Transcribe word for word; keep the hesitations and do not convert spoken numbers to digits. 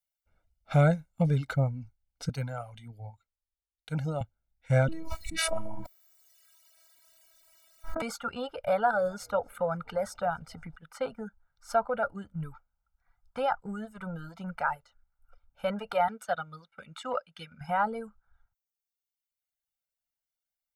Hej og velkommen til denne audiowalk. Den hedder Herlig i farver. Hvis du ikke allerede står foran glasdøren til biblioteket, så gå derud nu. Derude vil du møde din guide. Han vil gerne tage dig med på en tur igennem Herlev.